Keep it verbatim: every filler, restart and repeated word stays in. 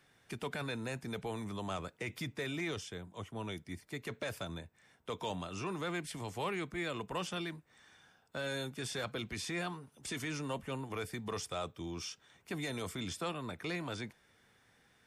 Και το έκανε ναι την επόμενη εβδομάδα. Εκεί τελείωσε, όχι μόνο ηττήθηκε και πέθανε το κόμμα. Ζουν βέβαια οι ψηφοφόροι, οι οποίοι αλλοπρόσαλοι ε, και σε απελπισία ψηφίζουν όποιον βρεθεί μπροστά τους. Και βγαίνει ο Φίλης τώρα να κλαίει μαζί.